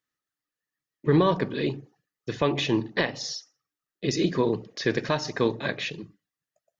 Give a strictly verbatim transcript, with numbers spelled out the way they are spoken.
Remarkably, the function "S" is equal to the classical action.